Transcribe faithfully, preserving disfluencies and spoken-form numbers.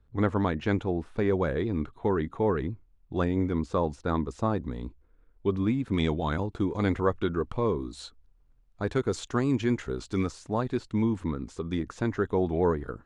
Whenever my gentle Fayaway and Kory Kory, laying themselves down beside me, would leave me a while to uninterrupted repose, I took a strange interest in the slightest movements of the eccentric old warrior.